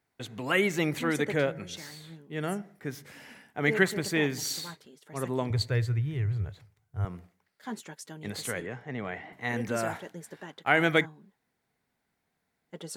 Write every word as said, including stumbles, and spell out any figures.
just blazing through the curtains, you know? Because, I mean, Christmas is one of the longest days of the year, isn't it? Um, Constructs don't in Australia, anyway. And uh, I remember...